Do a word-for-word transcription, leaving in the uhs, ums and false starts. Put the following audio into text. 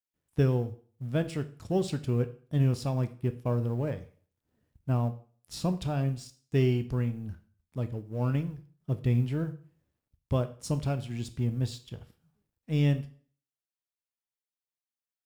they'll venture closer to it and it'll sound like you get farther away. Now, sometimes they bring like a warning of danger, but sometimes they're just being mischief. And